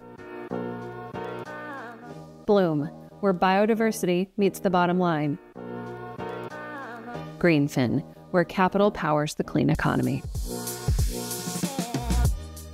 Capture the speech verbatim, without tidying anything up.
Bloom, where biodiversity meets the bottom line. Greenfin, where capital powers the clean economy.